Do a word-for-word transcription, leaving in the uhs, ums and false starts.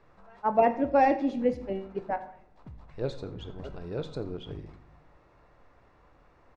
A bo ja tylko jakieś wyspy i tak. Jeszcze wyżej można, jeszcze wyżej.